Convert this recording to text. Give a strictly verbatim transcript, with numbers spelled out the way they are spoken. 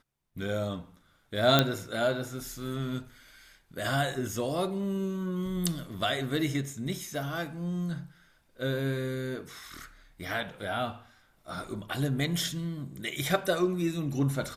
Ja, ja, das, ja, das ist, äh, ja, Sorgen, weil, würde ich jetzt nicht sagen, äh, pff, ja, ja, äh, um alle Menschen, nee, ich habe da irgendwie so ein Grundvertrauen